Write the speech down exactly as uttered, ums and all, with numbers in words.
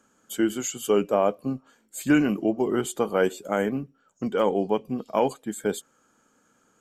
Französische Soldaten fielen in Oberösterreich ein und eroberten auch die Festung.